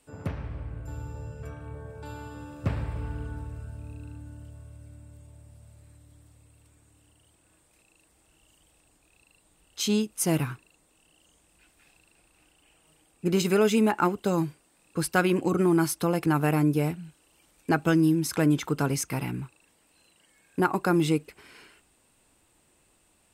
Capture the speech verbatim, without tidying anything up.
Čí dcera. Když vyložíme auto, postavím urnu na stolek na verandě, naplním skleničku taliskerem. Na okamžik